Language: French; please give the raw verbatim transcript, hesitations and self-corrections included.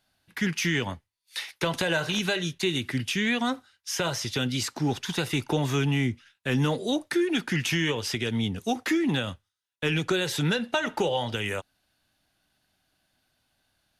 culture. Quant à la rivalité des cultures, ça, c'est un discours tout à fait convenu. Elles n'ont aucune culture, ces gamines. Aucune. Elles ne connaissent même pas le Coran, d'ailleurs.